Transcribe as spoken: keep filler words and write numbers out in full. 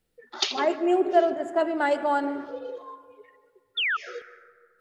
Mic mute करो जिसका भी माइक ऑन है।